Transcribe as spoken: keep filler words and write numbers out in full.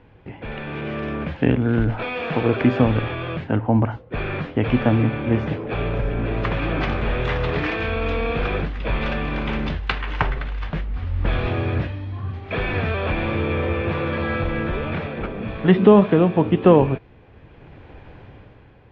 el sobrepiso de, de alfombra, y aquí también de este. Listo, quedó un poquito